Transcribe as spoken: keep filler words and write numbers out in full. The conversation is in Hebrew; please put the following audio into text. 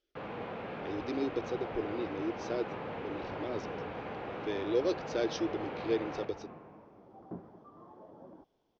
היהודים היו בצד הפולני, הם היו צד במלחמה הזאת, ולא רק צד שהוא במקרה נמצא בצד.